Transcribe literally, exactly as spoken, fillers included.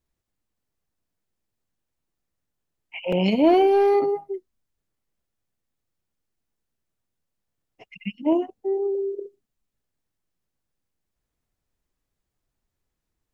へえ、へえ。